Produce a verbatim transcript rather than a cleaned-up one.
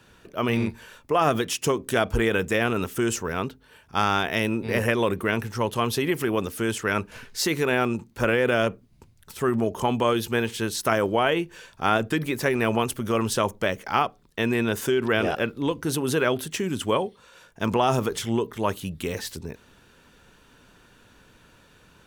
I mean, mm. Blachowicz took uh, Pereira down in the first round uh, and mm. it had a lot of ground control time, so he definitely won the first round. Second round, Pereira threw more combos, managed to stay away, uh, did get taken down once but got himself back up. And then the third round, yeah. it looked because it was at altitude as well, and Blachowicz looked like he gassed in that.